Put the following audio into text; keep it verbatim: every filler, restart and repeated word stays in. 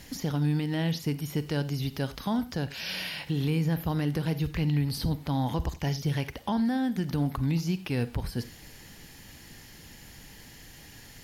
C'est Remue-Ménage, c'est dix-sept heures dix-huit heures trente. Les informels de Radio Pleine Lune sont en reportage direct en Inde, donc musique pour ce